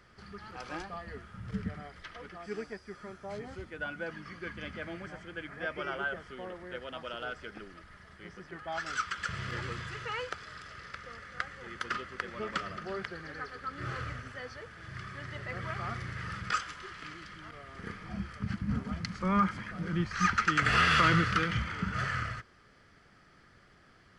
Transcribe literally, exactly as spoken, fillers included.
Avant, tu look at your front tire? C'est sûr que d'enlever la bougie de le craquer avant, moi, ça serait d'aller goûter la balle à l'air. Tu vas voir dans la balle à l'air s'il y a de l'eau. This is your balance. Il faut dire tout est voir dans la balle à l'air. Ça fait combien de d'usager? Là, tu fais quoi? Ah, les six, les fameux flèches.